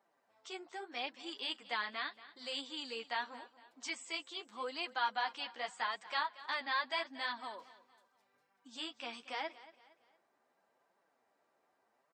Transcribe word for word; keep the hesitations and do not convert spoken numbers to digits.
किंतु मैं भी एक दाना ले ही लेता हूँ, जिससे कि भोले बाबा के प्रसाद का अनादर न हो। ये कहकर